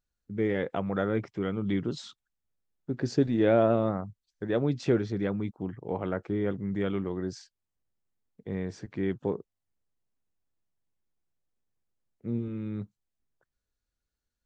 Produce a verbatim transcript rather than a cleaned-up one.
de amor a la lectura en los libros, creo que sería, sería muy chévere, sería muy cool. Ojalá que algún día lo logres. Eh, sé que po- mm,